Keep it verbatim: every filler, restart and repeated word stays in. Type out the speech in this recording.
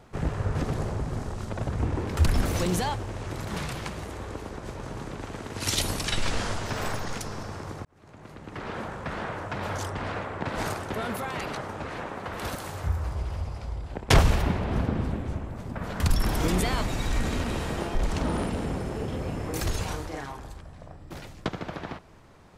Wings up. Throwing frag. Wings out.